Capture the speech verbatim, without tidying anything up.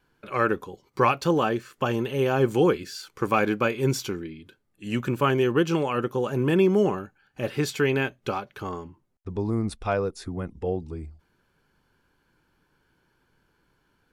Article, brought to life by an A I voice provided by InstaRead. You can find the original article and many more at historynet dot com. The balloon's pilots who went boldly